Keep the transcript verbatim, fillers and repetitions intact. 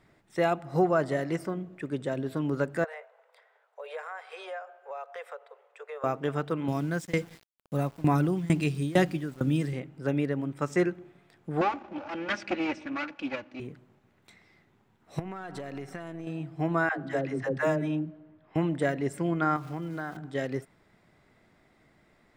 से आप हुवा जालिसुन चूँकि जालिसुन मुज़क्कर है, और यहाँ हिया वाक़िफ़तुन चूँकि वाक़िफ़तुन मुअन्नस है, और आपको मालूम है कि हिया की जो ज़मीर है ज़मीर मुनफ़सिल वो मुअन्नस के लिए इस्तेमाल की जाती है। हुमा जालिसानी, हुमा जालिसतानी, हुम जालिसूना, हुन्ना जालिस।